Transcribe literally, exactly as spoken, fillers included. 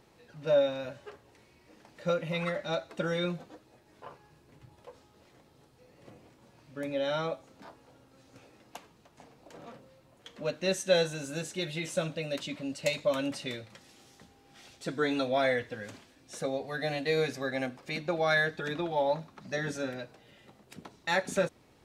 the coat hanger up through, bring it out. What this does is this gives you something that you can tape onto to bring the wire through. So what we're going to do is we're going to feed the wire through the wall. There's a access